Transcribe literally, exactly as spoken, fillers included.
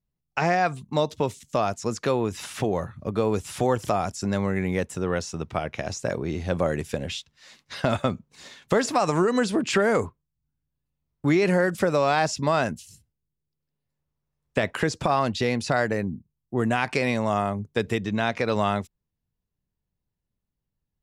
I have multiple thoughts. Let's go with four. I'll go with four thoughts, and then we're going to get to the rest of the podcast that we have already finished. Um, first of all, the rumors were true. We had heard for the last month that Chris Paul and James Harden were not getting along, that they did not get along.